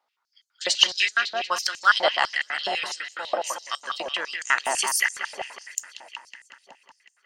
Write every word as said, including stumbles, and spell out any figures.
Christian Year was delighted at the year's reports of the victory at Sissa.